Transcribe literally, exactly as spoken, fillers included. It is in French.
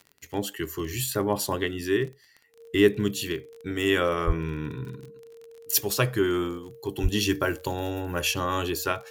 Je pense qu'il faut juste savoir s'organiser et être motivé. Mais euh, c'est pour ça que quand on me dit j'ai pas le temps, machin, j'ai ça,